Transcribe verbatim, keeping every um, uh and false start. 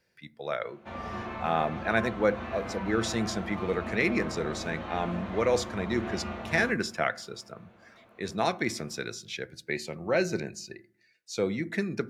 people out. Um, and I think what uh, so we're seeing some people that are Canadians that are saying, um, what else can I do? Because Canada's tax system is not based on citizenship, it's based on residency. So you can